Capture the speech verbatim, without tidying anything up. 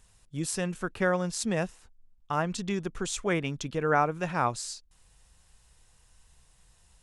You send for Carolyn Smith. I'm to do the persuading to get her out of the house.